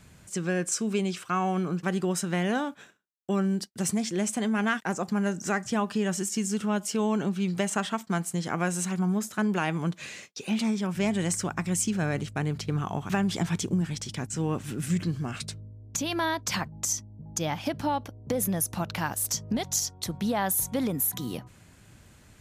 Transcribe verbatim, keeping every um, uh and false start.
Festival, zu wenig Frauen und war die große Welle. Und das lässt dann immer nach, als ob man sagt, ja okay, das ist die Situation, irgendwie besser schafft man es nicht. Aber es ist halt, man muss dranbleiben. Und je älter ich auch werde, desto aggressiver werde ich bei dem Thema auch. Weil mich einfach die Ungerechtigkeit so wütend macht. Thema Takt. Der Hip-Hop-Business-Podcast mit Tobias Wilinski.